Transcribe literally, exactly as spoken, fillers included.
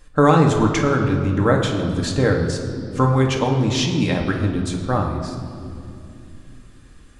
Her eyes were turned in the direction of the stairs, from which only she apprehended surprise.